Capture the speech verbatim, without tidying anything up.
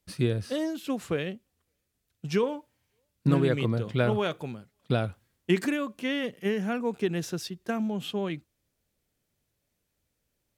Así es. En su fe, yo no voy limito, a comer, claro. No voy a comer. Claro. Y creo que es algo que necesitamos hoy